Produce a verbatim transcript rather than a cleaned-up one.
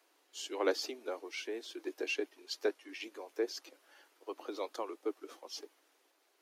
Sur la cime d'un rocher se détachait une statue gigantesque représentant le peuple français.